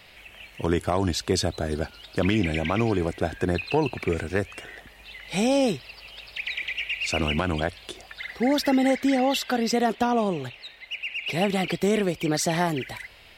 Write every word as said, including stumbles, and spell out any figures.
Oli kaunis kesäpäivä ja Miina ja Manu olivat lähteneet polkupyöräretkelle. Hei, sanoi Manu äkkiä. Tuosta menee tie Oskari sedän talolle. Käydäänkö tervehtimässä häntä?